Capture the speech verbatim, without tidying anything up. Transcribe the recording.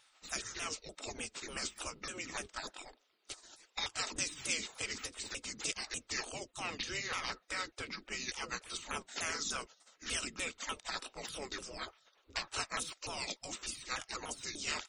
Ça se lance au premier trimestre deux mille vingt-quatre. En R D C, l'électricité a été reconduite à la tête du pays avec soixante-quinze virgule trente-quatre pour cent des voix, d'après un score officiel annoncé hier